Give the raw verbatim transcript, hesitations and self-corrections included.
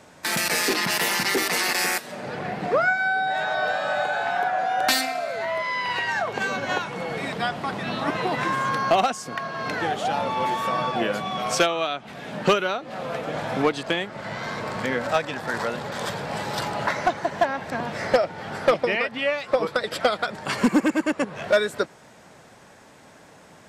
Awesome. Get a shot of what he thought. Yeah. So, uh, hood up. What'd you think? Here, I'll get it for you, brother. You dead yet? Oh my God. That is the